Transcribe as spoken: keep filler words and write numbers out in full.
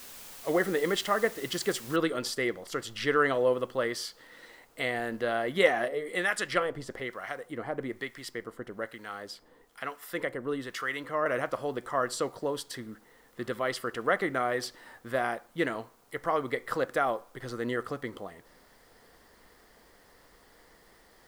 away from the image target, it just gets really unstable. It starts jittering all over the place. And uh, yeah, and that's a giant piece of paper. I had to, you know, had to be a big piece of paper for it to recognize. I don't think I could really use a trading card. I'd have to hold the card so close to the device for it to recognize that, you know, it probably would get clipped out because of the near clipping plane.